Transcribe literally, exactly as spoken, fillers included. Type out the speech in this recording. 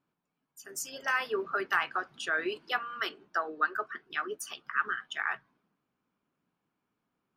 陳師奶要去大角咀欽明道搵個朋友一齊打麻雀